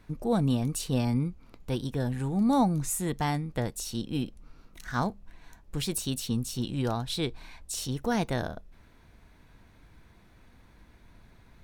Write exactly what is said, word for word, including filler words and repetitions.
过年前的一个如梦似般的奇遇。好，不是奇情奇遇哦，是奇怪的